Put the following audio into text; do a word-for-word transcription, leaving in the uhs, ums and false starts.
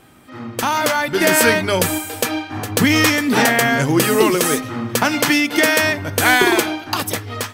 Alright, Busy yeah. Signal. We in here. And who you rolling with? And P K.